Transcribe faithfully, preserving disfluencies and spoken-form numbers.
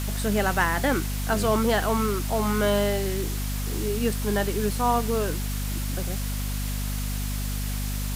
också hela världen. Alltså om, om, om just nu när det U S A går,